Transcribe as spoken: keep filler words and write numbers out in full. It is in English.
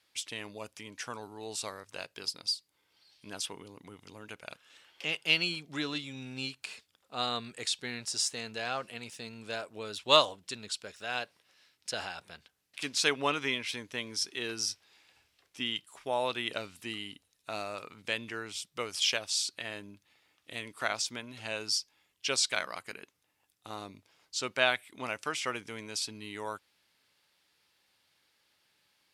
understand what the internal rules are of that business. And that's what we, we've learned about. A- any really unique um, experiences stand out? Anything that was, well, didn't expect that to happen? I can say one of the interesting things is the quality of the uh, vendors, both chefs and and craftsmen, has just skyrocketed. Um, so back when I first started doing this in New York,